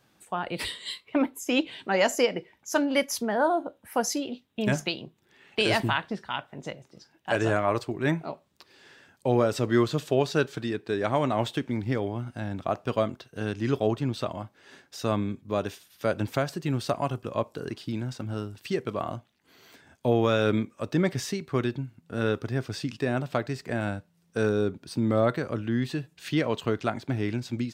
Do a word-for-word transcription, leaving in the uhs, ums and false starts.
fra et, kan man sige, når jeg ser det, sådan lidt smadret fossil i en ja. sten. Det er sådan, faktisk ret fantastisk. Altså. Ja, det er ret utroligt, ikke? Jo. Og altså, vi er jo så fortsat, fordi at, jeg har jo en afstøbning herover af en ret berømt uh, lille rovdinosaur, som var det f- den første dinosaur, der blev opdaget i Kina, som havde fjer bevaret. Og, øh, og det, man kan se på det, øh, på det her fossil, det er, at der faktisk er øh, sådan mørke og lyse fjeraftryk langs med halen, som viser,